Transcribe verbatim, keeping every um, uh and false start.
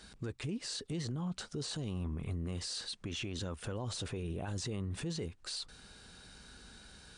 The case is not the same in this species of philosophy as in physics.